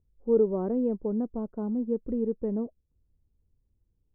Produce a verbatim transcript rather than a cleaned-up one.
ஒரு வாரம் என் பொண்ண பார்க்காம எப்படி இருப்பேனோ?